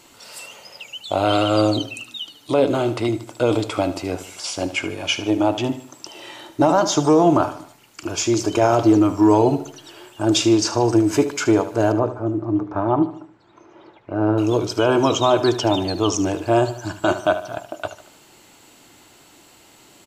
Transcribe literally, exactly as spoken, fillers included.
Uh, late nineteenth, early twentieth century, I should imagine. Now that's Roma. She's the guardian of Rome, and she's holding victory up there, look, on, on the palm. Uh, looks very much like Britannia, doesn't it? Eh?